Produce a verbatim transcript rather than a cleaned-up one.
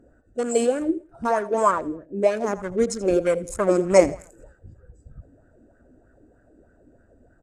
The name Hawaii may have originated from myth.